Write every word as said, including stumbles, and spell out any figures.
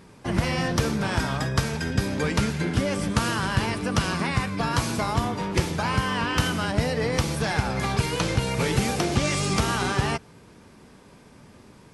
Hand them out. Well, you can kiss my ass till my hat pops off. Goodbye, I'm a headed south. Well, you can kiss my ass.